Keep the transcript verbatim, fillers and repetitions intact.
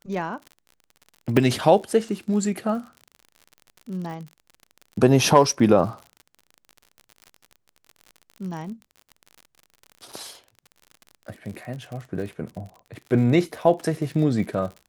Ja. Bin ich hauptsächlich Musiker? Nein. Bin ich Schauspieler? Nein. Ich bin kein Schauspieler, ich bin auch. Ich bin nicht hauptsächlich Musiker.